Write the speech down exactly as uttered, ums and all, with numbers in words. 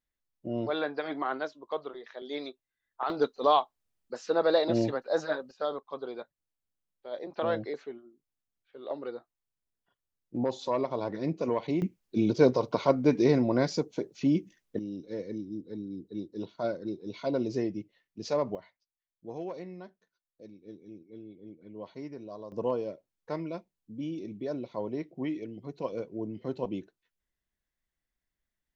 مم. ولا اندمج مع الناس بقدر يخليني عندي اطلاع، بس انا بلاقي نفسي مم. بتاذى بسبب القدر ده. فانت رايك مم. ايه في ال... في الامر ده؟ بص اقول لك على حاجه، انت الوحيد اللي تقدر تحدد ايه المناسب في في ال- ال- ال- ال- الح- الحاله اللي زي دي، لسبب واحد، وهو انك ال ال ال ال ال الوحيد اللي على درايه كامله بالبيئه اللي حواليك والمحيطه والمحيطه بيك.